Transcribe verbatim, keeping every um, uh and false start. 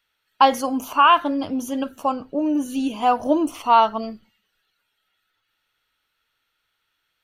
Also umfahren im Sinne von um sie herum fahren.